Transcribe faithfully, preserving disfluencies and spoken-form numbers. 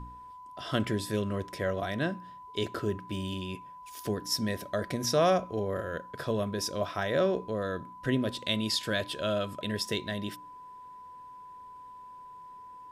Huntersville, North Carolina. It could be Fort Smith, Arkansas, or Columbus, Ohio, or pretty much any stretch of Interstate ninety.